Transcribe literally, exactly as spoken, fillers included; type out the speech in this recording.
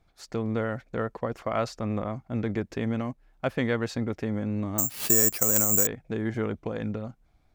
still they're they're quite fast and uh, and a good team, you know. I think every single team in uh, C H L, you know, they they usually play in the